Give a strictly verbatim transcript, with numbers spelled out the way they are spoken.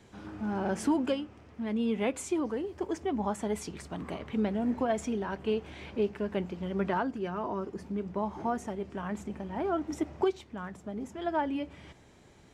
सूख गई यानी रेड सी हो गई, तो उसमें बहुत सारे सीड्स बन गए। फिर मैंने उनको ऐसे हिला के एक कंटेनर में डाल दिया और उसमें बहुत सारे प्लांट्स निकल आए और उसमें से कुछ प्लांट्स मैंने इसमें लगा लिए।